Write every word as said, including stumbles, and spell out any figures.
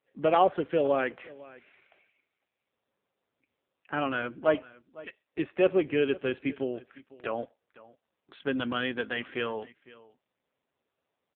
but I also feel like, I don't know, like, it's definitely good if those people don't spend the money that they feel